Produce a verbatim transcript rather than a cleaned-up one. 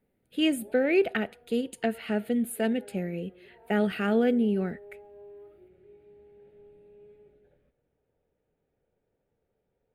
He is buried at Gate of Heaven Cemetery, Valhalla, New York.